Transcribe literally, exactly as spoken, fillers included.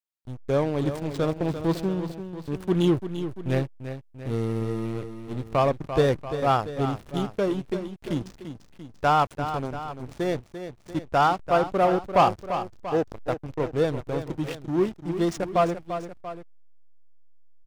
Então ele funciona como se fosse um, um funil, né? É, ele fala pro técnico, tá, verifica item X, tá funcionando cem por cento, se tá, vai para outro passo. Opa, tá com problema, então substitui e vê se a falha